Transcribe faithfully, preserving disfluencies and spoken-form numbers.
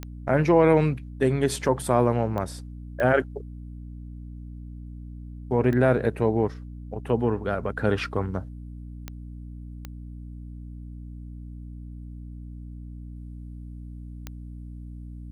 Bence o arabanın dengesi çok sağlam olmaz. Eğer goriller etobur. Otobur galiba karışık onda.